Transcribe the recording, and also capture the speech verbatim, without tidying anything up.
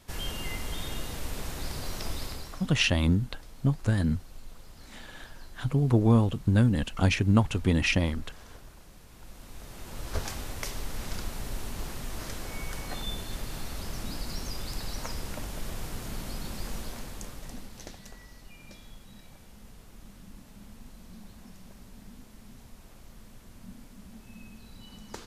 Not ashamed, not then. Had all the world known it, I should not have been ashamed.